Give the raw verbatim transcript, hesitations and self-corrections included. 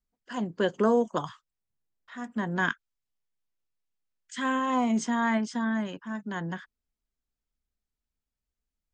แผ่นเปลือกโลกเหรอภาคนั้นน่ะใช่ใช่ใช่ภาคนั้นนะคะ